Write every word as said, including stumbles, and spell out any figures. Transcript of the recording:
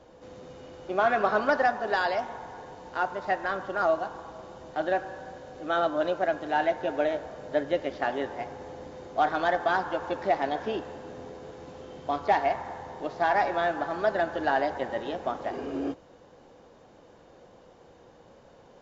इमाम मोहम्मद रहमतुल्लाह अलैह, आपने शायद नाम सुना होगा, हजरत इमाम अबू हनीफा रहमतुल्लाह अलैह के बड़े दर्जे के शागिर्द हैं। और हमारे पास जो फ़िक़्ह हनफी पहुंचा है वो सारा इमाम मोहम्मद रहमतुल्लाह अलैह के जरिए पहुंचा है।